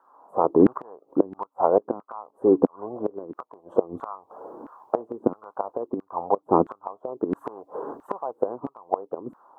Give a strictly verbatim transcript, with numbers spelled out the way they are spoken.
xà tiểu劇令抹茶嘅價格自舊年以嚟不斷上漲。卑詩省嘅咖啡店同抹茶進口商表示，消費者可能會感